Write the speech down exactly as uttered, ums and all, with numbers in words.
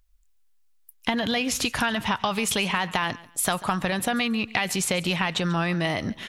And at least you kind of ha- obviously had that self-confidence. I mean, you, as you said, you had your moment,